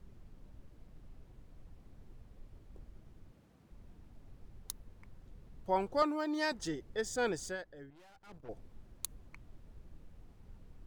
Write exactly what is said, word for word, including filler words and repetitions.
Pɔnkɔ no ani agye esiane sɛ awia abɔ.